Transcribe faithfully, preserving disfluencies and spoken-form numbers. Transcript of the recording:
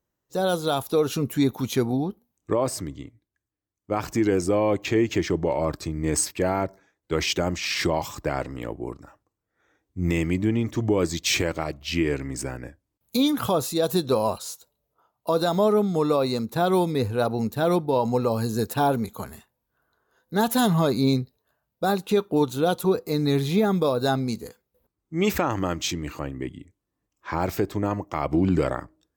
در از رفتارشون توی کوچه بود؟ راست میگین. وقتی رضا کیکشو با آرتین نصف کرد داشتم شاخ در می آوردم. نمیدونین تو بازی چقدر جر میزنه. این خاصیت دعاست. آدما رو ملایمتر و مهربونتر و با ملاحظه تر میکنه. نه تنها این، بلکه قدرت و انرژی هم به آدم میده. میفهمم چی میخواین بگی. حرفتونم قبول دارم.